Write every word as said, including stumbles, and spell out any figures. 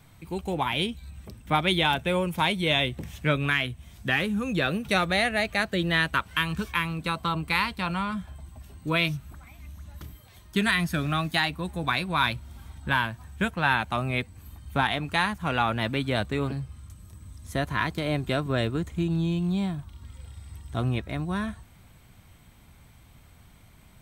của cô Bảy. Và bây giờ Teon phải về rừng này để hướng dẫn cho bé rái cá Tina tập ăn thức ăn cho tôm cá cho nó quen. Chứ nó ăn sườn non chay của cô Bảy hoài là rất là tội nghiệp. Và em cá thòi lò này bây giờ Teon sẽ thả cho em trở về với thiên nhiên nha. Tội nghiệp em quá.